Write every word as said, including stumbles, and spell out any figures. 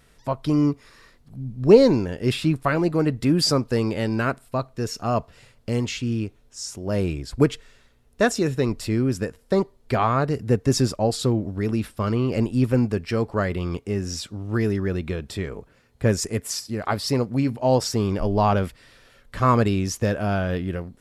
fucking win? Is she finally going to do something and not fuck this up? And she slays, which that's the other thing too, is that thank God that this is also really funny. And even the joke writing is really, really good too. Cause it's, you know, I've seen, we've all seen a lot of comedies that, uh, you know,